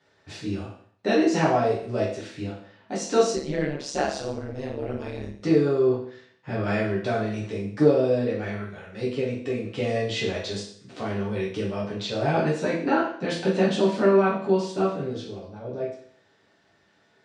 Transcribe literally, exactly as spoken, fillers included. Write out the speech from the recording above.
feel. That is how I like to feel. I still sit here and obsess over, man, what am I going to do? Have I ever done anything good? Am I ever going to make anything again? Should I just find a way to give up and chill out? And it's like, no, there's potential for a lot of cool stuff in this world. And I would like